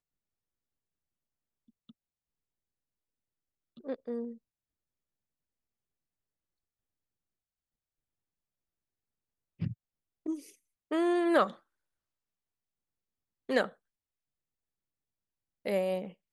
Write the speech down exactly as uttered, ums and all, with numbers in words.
Mm-mm. Mm, no, no. Eh,